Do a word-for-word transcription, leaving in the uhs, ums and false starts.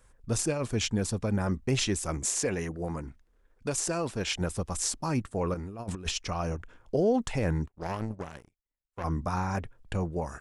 the selfishness of an ambitious and silly woman, the selfishness of a spiteful and loveless child, all tend one way, from bad to worse.